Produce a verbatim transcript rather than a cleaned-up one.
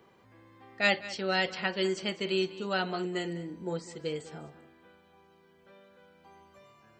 까치와 작은 새들이 쪼아먹는 모습에서